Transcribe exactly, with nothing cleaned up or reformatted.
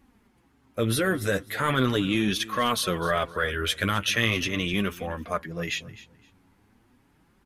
Observe that commonly used crossover operators cannot change any uniform population.